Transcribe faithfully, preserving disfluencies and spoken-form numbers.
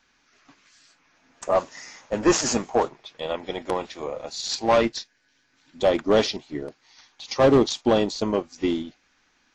Um, and this is important, and I'm going to go into a, a slight digression here to try to explain some of the